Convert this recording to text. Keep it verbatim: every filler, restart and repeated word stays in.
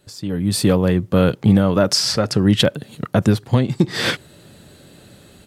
C or U C L A, but you know that's that's a reach at at this point.